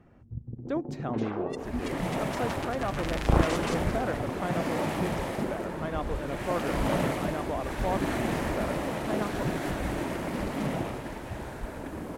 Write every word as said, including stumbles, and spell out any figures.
Don't tell me what to do. It's like pineapple makes sour cream better, but pineapple on pizza is better. Pineapple in a burger is better. Pineapple on a pork is better. Pineapple